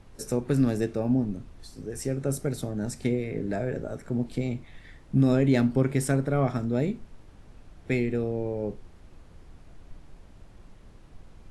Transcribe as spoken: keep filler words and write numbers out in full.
Esto pues no es de todo mundo, esto es de ciertas personas que la verdad como que no deberían por qué estar trabajando ahí, pero